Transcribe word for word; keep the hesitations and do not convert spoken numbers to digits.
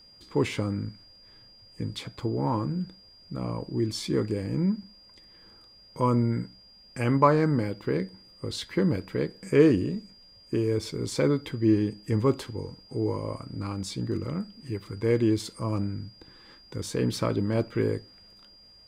portion in chapter one. Now we'll see again on n by n metric, a square metric, A is said to be invertible or non-singular if that is on the same size metric